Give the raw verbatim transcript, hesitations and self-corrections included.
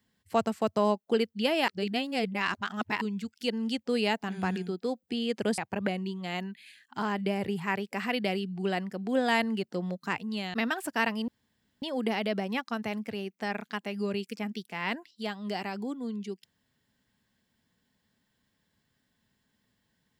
foto-foto kulit dia ya dia nggak ada apa-apa tunjukin gitu ya tanpa hmm. ditutupi. Terus ya perbandingan uh, dari hari ke hari, dari bulan ke bulan gitu mukanya. Memang sekarang ini ini udah ada banyak content creator kategori kecantikan yang nggak ragu nunjuk